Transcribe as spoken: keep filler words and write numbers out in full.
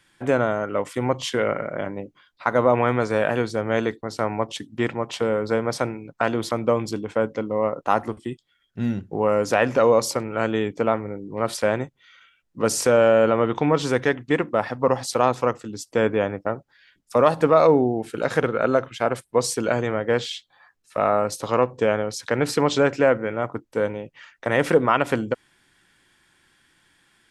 عادي، انا لو في ماتش آه، يعني حاجه بقى مهمه زي اهلي وزمالك مثلا، ماتش كبير، ماتش آه، زي مثلا اهلي وسان داونز اللي فات ده اللي هو تعادلوا فيه، امم. وزعلت قوي اصلا الاهلي طلع من المنافسه يعني. بس آه، لما بيكون ماتش زي كده كبير بحب اروح الصراحه اتفرج في الاستاد يعني، فاهم؟ فروحت بقى وفي الاخر قال لك مش عارف بص الاهلي ما جاش، فاستغربت يعني. بس كان نفسي الماتش ده يتلعب لان انا كنت يعني كان هيفرق معانا في